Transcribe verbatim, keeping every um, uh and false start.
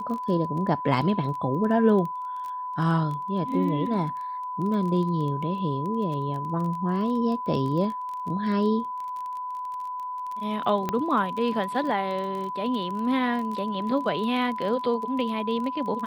có khi là cũng gặp lại mấy bạn cũ ở đó luôn. Ờ, với là tôi nghĩ là Ừm. cũng nên đi nhiều để hiểu về à, văn hóa với giá trị á, cũng hay. À, ừ, đúng rồi, đi concert là trải nghiệm ha, trải nghiệm thú vị ha, kiểu, tôi cũng đi hay đi mấy cái buổi